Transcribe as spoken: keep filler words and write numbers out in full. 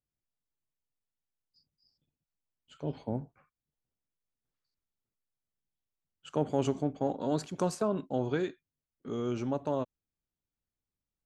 Je comprends. Je comprends, je comprends. En ce qui me concerne, en vrai, euh, je m'attends